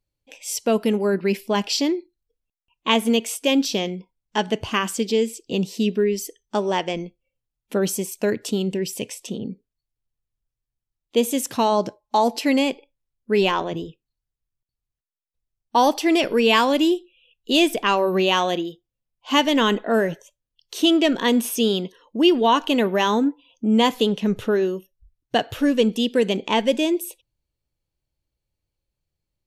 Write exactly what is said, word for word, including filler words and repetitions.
spoken word reflection as an extension of the passages in Hebrews eleven, verses thirteen through sixteen. This is called alternate reality. Alternate reality is our reality, heaven on earth, kingdom unseen. We walk in a realm nothing can prove, but proven deeper than evidence